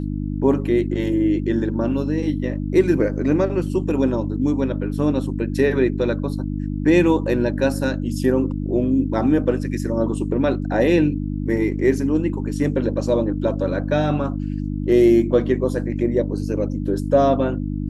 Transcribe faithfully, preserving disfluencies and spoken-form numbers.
porque eh, el hermano de ella, él es verdad, el hermano es súper buena onda, es muy buena persona, súper chévere y toda la cosa, pero en la casa hicieron un, a mí me parece que hicieron algo súper mal. A él eh, es el único que siempre le pasaban el plato a la cama, eh, cualquier cosa que quería, pues ese ratito estaban.